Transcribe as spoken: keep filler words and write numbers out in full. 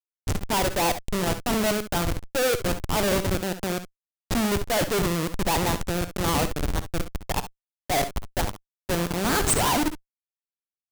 part of that, you know, from those um, spirit and other organizations to start getting into that national knowledge and national stuff. But uh, in the last slide,